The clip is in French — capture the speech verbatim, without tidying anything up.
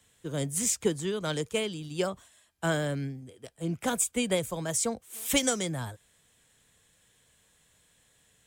sur un disque dur dans lequel il y a un, une quantité d'informations phénoménale.